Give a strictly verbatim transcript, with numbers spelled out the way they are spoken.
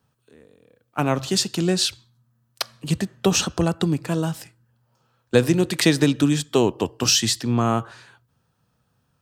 ε, αναρωτιέσαι και λες γιατί τόσα πολλά ατομικά λάθη. Δηλαδή είναι ότι ξέρεις δεν λειτουργήσε το, το, το σύστημα,